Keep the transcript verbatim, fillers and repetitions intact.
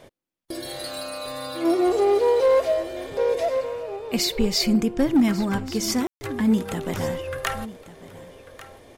S B S Hindi पर मैं हूँ आपके साथ अनीता बरार।